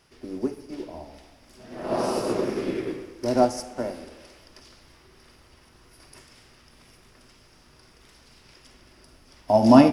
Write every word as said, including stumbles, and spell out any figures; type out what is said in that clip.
be with you all. And also with you. Let us pray. Almighty